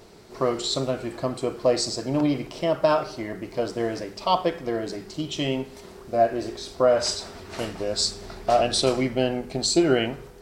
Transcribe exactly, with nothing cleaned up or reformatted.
approach. Sometimes we've come to a place and said, you know, we need to camp out here because there is a topic, there is a teaching that is expressed in this. Uh, and so we've been considering